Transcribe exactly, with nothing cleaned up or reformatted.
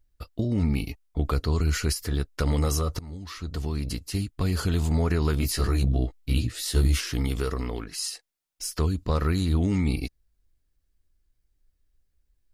Уми, у которой шесть лет тому назад муж и двое детей поехали в море ловить рыбу и все еще не вернулись. С той поры Уми